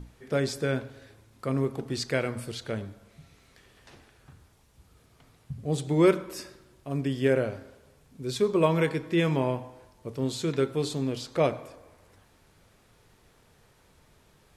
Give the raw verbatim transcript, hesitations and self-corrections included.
Tuiste kan ook op die skerm verskyn. Ons behoort aan die Here. Dit is so 'n belangrike tema wat ons so dikwels onderskat.